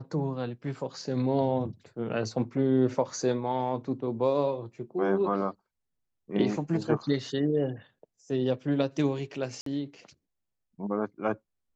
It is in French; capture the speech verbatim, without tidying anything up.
tour, elle est plus forcément, elles sont plus forcément tout au bord. Du Ouais, coup, voilà. il Et faut plus c'est trop genre, réfléchir. C'est, il y a plus la théorie classique. voilà, la